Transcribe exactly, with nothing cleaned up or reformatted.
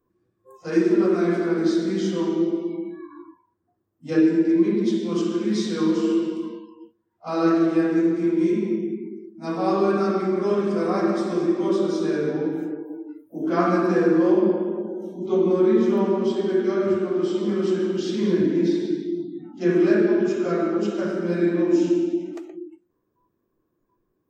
Θα ήθελα να ευχαριστήσω για την τιμή της προσκλήσεως, αλλά και για την τιμή να βάλω ένα μικρό λιθαράκι στο δικό σας έργο που κάνετε εδώ, που το γνωρίζω, όπως είπε και ο Πρωτοσύμβουλος εκ του Σύνεγγης, και βλέπω τους καρπούς καθημερινούς.